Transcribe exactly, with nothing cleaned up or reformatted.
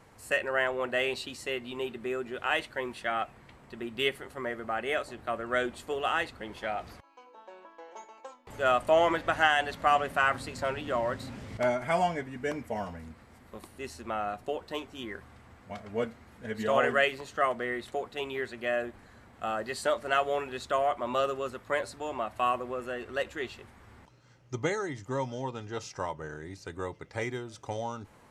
sitting around one day and she said, you need to build your ice cream shop to be different from everybody else because the road's full of ice cream shops. The farm is behind us probably five or six hundred yards. Uh, how long have you been farming? Well, this is my fourteenth year. What, what have you started always... raising strawberries fourteen years ago. Uh, just something I wanted to start. My mother was a principal. My father was an electrician. The berries grow more than just strawberries. They grow potatoes, corn.